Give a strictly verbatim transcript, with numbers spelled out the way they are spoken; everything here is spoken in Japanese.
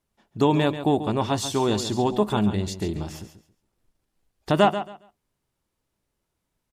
動脈硬化の発症や死亡と関連しています。ただ、